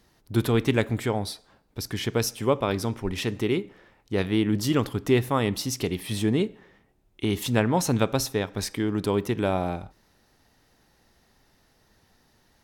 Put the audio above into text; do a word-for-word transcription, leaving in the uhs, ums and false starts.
d'autorité de la concurrence. Parce que je sais pas si tu vois, par exemple, pour les chaînes télé, il y avait le deal entre T F un et M six qui allait fusionner, et finalement, ça ne va pas se faire, parce que l'autorité de la...